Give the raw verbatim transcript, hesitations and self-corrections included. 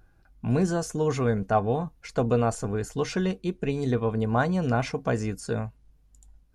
Мы заслуживаем того, чтобы нас выслушали и приняли во внимание нашу позицию.